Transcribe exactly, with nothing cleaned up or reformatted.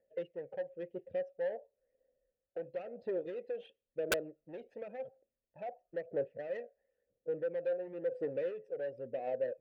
echt den Kopf richtig krass braucht. Und dann theoretisch, wenn man nichts mehr hat, hat, macht man frei. Und wenn man dann irgendwie noch so Mails oder so bearbeiten